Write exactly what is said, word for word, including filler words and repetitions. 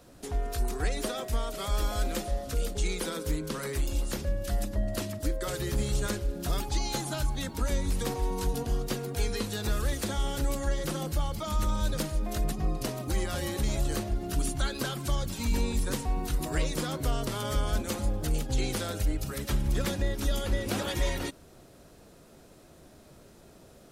Raise up our banner, Jesus be praised. We've got a vision of Jesus be praised. Oh, in the generation who raise up our banner, we are a legion. We stand up for Jesus. Raise up our banner, Jesus be praised. Your name, your name, your name.